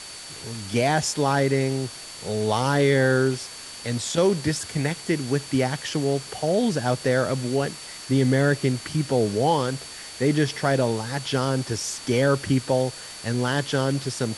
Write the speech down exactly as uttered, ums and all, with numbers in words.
gaslighting, liars, and so disconnected with the actual polls out there of what the American people want. They just try to latch on to scare people and latch on to some